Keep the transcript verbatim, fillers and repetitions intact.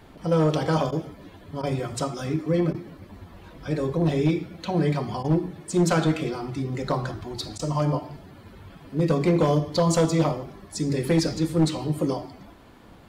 Hello， 大家好，我係楊澤禮 Raymond 喺度恭喜通利琴行尖沙咀旗艦店嘅鋼琴部重新開幕。呢度經過裝修之後，佔地非常之寬敞闊落，